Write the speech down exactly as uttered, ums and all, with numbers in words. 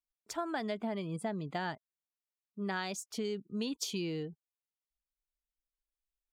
처음 만날 때 하는 인사입니다. Nice to meet you.